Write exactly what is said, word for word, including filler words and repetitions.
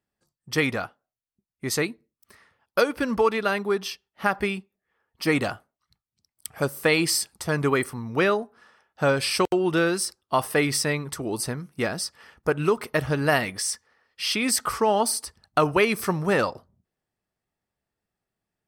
Jada. You see? Open body language, happy, Jada. Her face turned away from Will. Her shoulders are facing towards him, yes. But look at her legs. She's crossed away from Will.